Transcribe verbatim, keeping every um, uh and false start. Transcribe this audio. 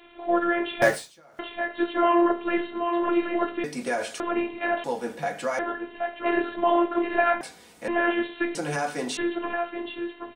Quarter inch X X is strong replaceable twenty-four fifty dash twenty twelve impact driver. It is small and compact and measures six and a half inches and a half inches from